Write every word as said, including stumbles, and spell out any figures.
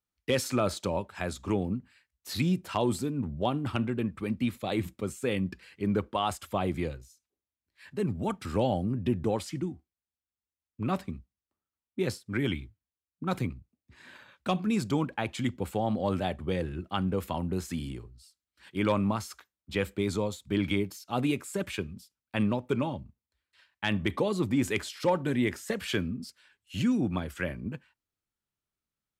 Tesla stock has grown three thousand one hundred twenty-five percent in the past five years. Then what wrong did Dorsey do? Nothing. Yes, really, nothing. Companies don't actually perform all that well under founder C E Os. Elon Musk, Jeff Bezos, Bill Gates are the exceptions and not the norm. And because of these extraordinary exceptions, you, my friend,